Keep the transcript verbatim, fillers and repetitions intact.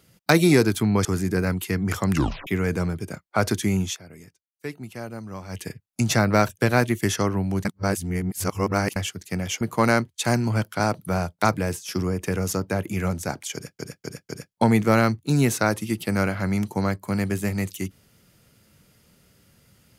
اگه یادتون باشه توضیح دادم که میخوام جوکی رو ادامه بدم، حتی توی این شرایط. فکر میکردم راحته. این چند وقت به قدری فشار روم بود و از میثاق رو رها نشد که نشد. میکنم چند ماه قبل و قبل از شروع اعتراضات در ایران ضبط شده بده بده بده. امیدوارم این یه ساعتی که کنار همیم کمک کنه به ذهنت که